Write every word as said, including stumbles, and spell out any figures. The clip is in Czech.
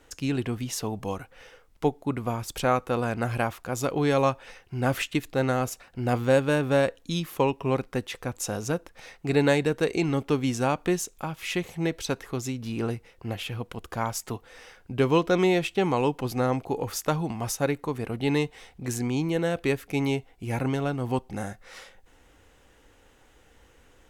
lidový soubor. Pokud vás, přátelé, nahrávka zaujala, navštivte nás na w w w tečka i folklor tečka c z, kde najdete i notový zápis a všechny předchozí díly našeho podcastu. Dovolte mi ještě malou poznámku o vztahu Masarykovy rodiny k zmíněné pěvkyni Jarmile Novotné.